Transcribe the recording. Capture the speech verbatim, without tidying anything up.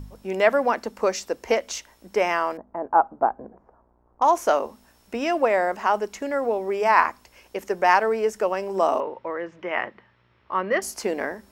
You never want to push the pitch, down, and up buttons. Also, be aware of how the tuner will react if the battery is going low or is dead. On this tuner,